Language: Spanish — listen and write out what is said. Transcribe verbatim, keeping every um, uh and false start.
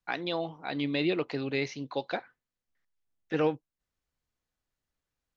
año, año y medio, lo que duré sin coca, pero